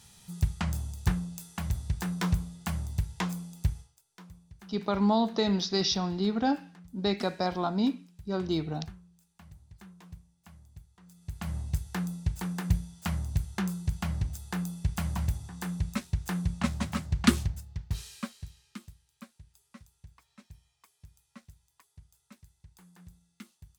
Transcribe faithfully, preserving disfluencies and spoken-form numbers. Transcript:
Qui per molt temps deixa un llibre, bé que perd l'amic i el llibre.